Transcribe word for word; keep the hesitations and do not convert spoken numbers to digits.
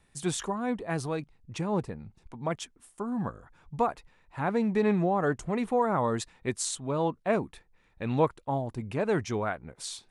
It's described as like gelatin, but much firmer. But having been in water twenty-four hours, it swelled out and looked altogether gelatinous.